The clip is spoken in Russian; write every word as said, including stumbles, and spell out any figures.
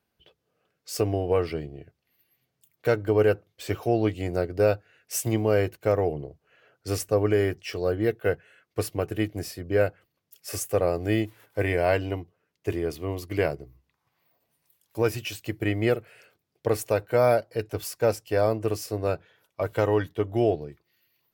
самоуважение. Как говорят психологи, иногда снимает корону, заставляет человека посмотреть на себя со стороны реальным трезвым взглядом. Классический пример простака – это в сказке Андерсена «А король-то голый».